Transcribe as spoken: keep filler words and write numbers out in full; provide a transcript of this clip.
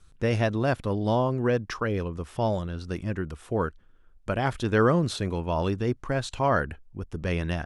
They had left a long red trail of the fallen as they entered the fort, but after their own single volley they pressed hard with the bayonet.